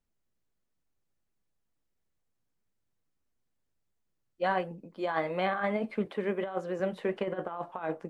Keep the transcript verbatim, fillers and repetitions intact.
Ya yani meyhane kültürü biraz bizim Türkiye'de daha farklı.